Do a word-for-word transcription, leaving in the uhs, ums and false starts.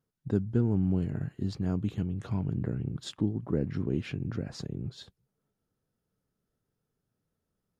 The bilimwear is now becoming common during school graduation dressings.